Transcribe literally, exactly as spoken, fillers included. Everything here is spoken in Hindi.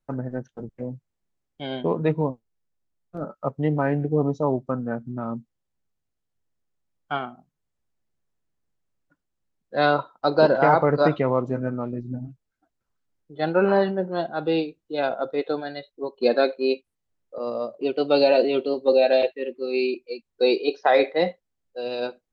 मेहनत करते हैं। हम्म। तो देखो, अपने माइंड को हमेशा ओपन रखना। हाँ। अ, तो अगर क्या आप पढ़ते क्या हो आप जनरल नॉलेज में? जनरल नॉलेज में मैं अभी क्या अभी तो मैंने वो किया था कि यूट्यूब वगैरह यूट्यूब वगैरह या फिर कोई एक कोई एक साइट है